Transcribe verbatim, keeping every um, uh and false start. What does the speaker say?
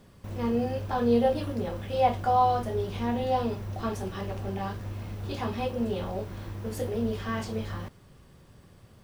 งั้นตอนนี้เรื่องที่คุณเหมียวเครียดก็จะมีแค่เรื่องความสัมพันธ์กับคนรักที่ทำให้คุณเหมียวรู้สึกไม่มีค่าใช่ไหมคะ